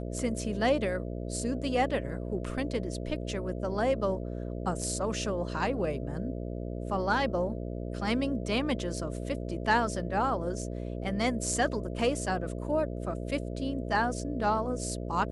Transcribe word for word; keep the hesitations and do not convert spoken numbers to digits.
since he later sued the editor who printed his picture with the label "A Social Highwayman" for libel, claiming damages of fifty thousand dollars, and then settled the case out of court for fifteen thousand dollars spot